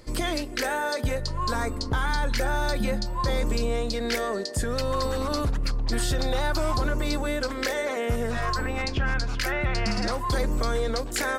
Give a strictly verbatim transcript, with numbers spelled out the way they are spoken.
Can't love you like I love you, baby, and you know it too. You should never wanna be with a man that really ain't trying to spend no paper and no time